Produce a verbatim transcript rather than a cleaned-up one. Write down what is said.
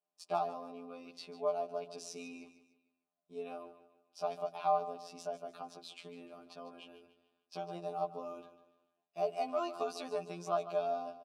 style anyway to what I'd like to see, you know, sci-fi, how I'd like to see sci-fi concepts treated on television, certainly than Upload. And, and really closer than things like, uh,